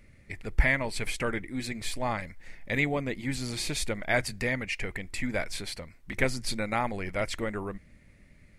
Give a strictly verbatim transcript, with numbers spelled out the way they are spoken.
The panels have started oozing slime. Anyone that uses a system adds a damage token to that system. Because it's an anomaly, that's going to rem